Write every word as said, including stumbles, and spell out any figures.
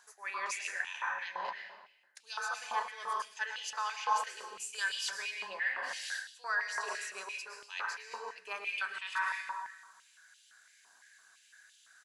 four years that you're at our school. We also have a handful of competitive scholarships that you can see on the screen here for students to be able to apply to. Again, you don't have to